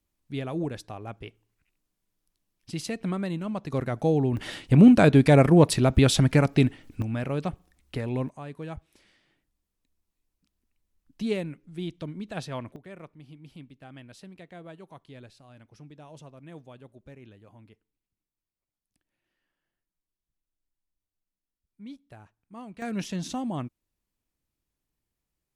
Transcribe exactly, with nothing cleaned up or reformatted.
vielä uudestaan läpi. Siis se, että mä menin ammattikorkeakouluun ja mun täytyy käydä ruotsi läpi, jossa me kerrottiin numeroita, kellonaikoja, tien viitto, mitä se on, kun kerrot, mihin, mihin pitää mennä. Se, mikä käydään joka kielessä aina, kun sun pitää osata neuvoa joku perille johonkin. Mitä? Mä oon käynyt sen saman